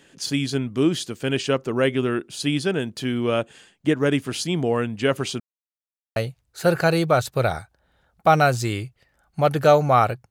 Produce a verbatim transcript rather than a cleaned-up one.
season boost to finish up the regular season and to uh, get ready for Seymour and Jefferson. सोरखारि बासफोरा पानाजी, मडगांव मार्ग